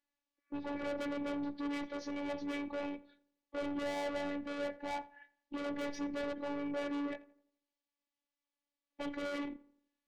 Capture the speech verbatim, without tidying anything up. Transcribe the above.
Los apartamentos turistas en las Lincoln, cuando a la gente de acá, yo lo que existe de recomendaría. Ok.